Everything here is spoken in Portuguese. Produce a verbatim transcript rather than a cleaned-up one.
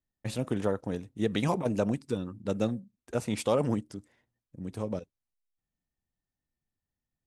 Mais tranquilo jogar com ele. E é bem roubado, dá muito dano. Dá dano, assim, estoura muito. É muito roubado.